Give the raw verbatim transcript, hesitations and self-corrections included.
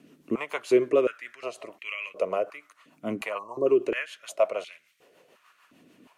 l'únic exemple de tipus estructural o temàtic en què el número tres està present.